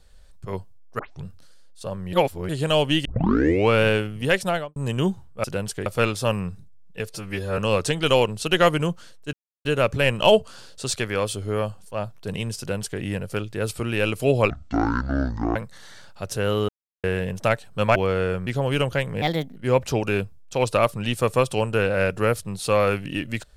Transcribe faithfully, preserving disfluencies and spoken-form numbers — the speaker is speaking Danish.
på Dragon, som i år får ikke hen over weekend. Og øh, vi har ikke snakket om den endnu, altså dansker i hvert fald sådan, efter vi har nået at tænke lidt over den. Så det gør vi nu. Det er det, der er planen. Og så skal vi også høre fra den eneste dansker i N F L. Det er selvfølgelig alle forhold, der har taget øh, en snak med mig. Og, øh, vi kommer vidt omkring med. Vi optog det torsdag aften lige før første runde af draften, så vi, vi